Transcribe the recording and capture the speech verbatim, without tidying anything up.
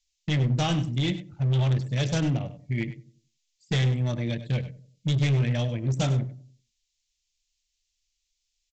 你唔單止係咪我哋捨身流血赦免我哋嘅罪，以致我哋有永生。